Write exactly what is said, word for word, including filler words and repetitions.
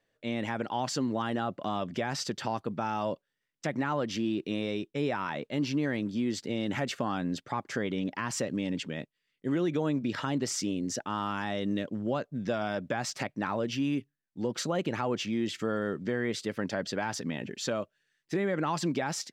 and have an awesome lineup of guests to talk about technology, A I, engineering used in hedge funds, prop trading, asset management, and really going behind the scenes on what the best technology looks like and how it's used for various different types of asset managers. So today we have an awesome guest.